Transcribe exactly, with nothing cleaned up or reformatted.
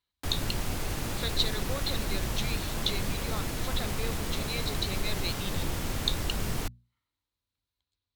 feccere gotel nder jui je million fotan be ujuneje temerre ɗiɗi.